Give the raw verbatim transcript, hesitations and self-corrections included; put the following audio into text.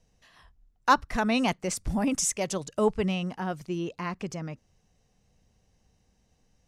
Upcoming at this point, scheduled opening of the academic